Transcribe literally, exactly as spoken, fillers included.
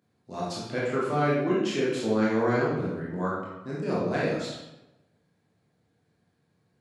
Lots of petrified wood chips lying around, Henry remarked, and they'll last.